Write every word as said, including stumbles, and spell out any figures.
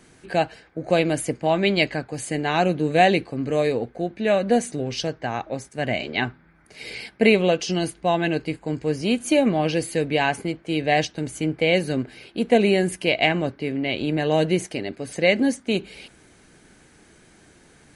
u kojima se pominje kako se narod u velikom broju okupljao da sluša ta ostvarenja. Privlačnost pomenutih kompozicija može se objasniti veštom sintezom italijanske emotivne i melodijske neposrednosti